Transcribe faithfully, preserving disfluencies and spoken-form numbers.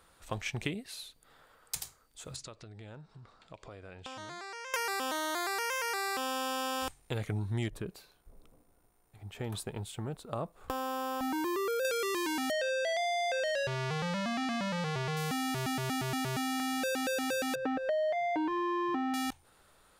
function keys. So I'll start that again. I'll play that instrument. And I can mute it. I can change the instrument up.